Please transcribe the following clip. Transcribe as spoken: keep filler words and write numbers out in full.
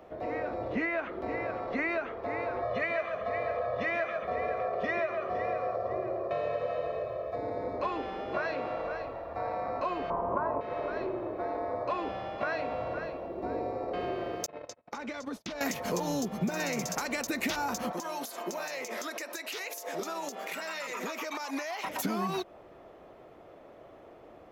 Yeah, yeah, yeah, yeah, yeah, yeah, yeah. Ooh, man, ooh, man, ooh, man. I got respect, ooh, man. I got the car, Bruce Wayne. Look at the kicks, Luke Kane. Look at my neck, dude.